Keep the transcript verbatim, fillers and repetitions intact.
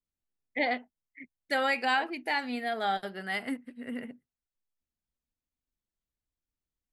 Toma igual a vitamina logo, né?